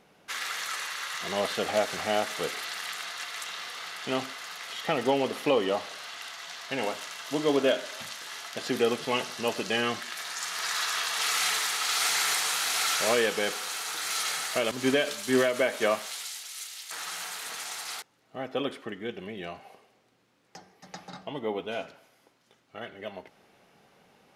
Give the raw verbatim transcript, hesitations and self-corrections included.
I know I said half and half, but you know, just kind of going with the flow, y'all. Anyway, we'll go with that. Let's see what that looks like. Melt it down. Oh yeah, babe. All right, let me do that. Be right back, y'all. All right, that looks pretty good to me, y'all. I'm gonna go with that. All right, I got my